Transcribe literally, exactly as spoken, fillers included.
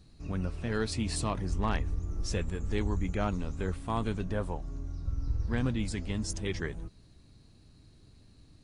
when the Pharisees sought his life, said that they were begotten of their father the devil. Remedies against hatred.